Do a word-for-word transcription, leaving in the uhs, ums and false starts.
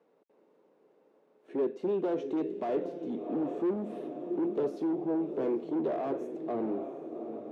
Für Tilda steht bald die U fünf Untersuchung beim Kinderarzt an.